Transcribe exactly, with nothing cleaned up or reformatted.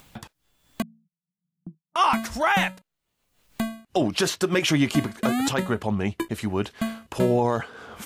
Ah, crap! Oh, just to make sure you keep a, a tight grip on me, if you would. Pour